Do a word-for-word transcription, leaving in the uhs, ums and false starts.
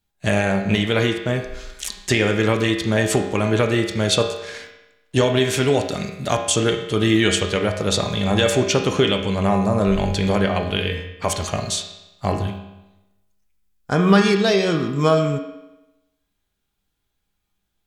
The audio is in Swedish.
Eh, ni vill ha hit mig, T V vill ha dit mig, fotbollen vill ha dit mig, så att jag har blivit förlåten, absolut. Och det är just för att jag berättade sanningen. Hade jag fortsatt att skylla på någon annan eller någonting, då hade jag aldrig haft en chans. Aldrig. Man gillar ju... Man...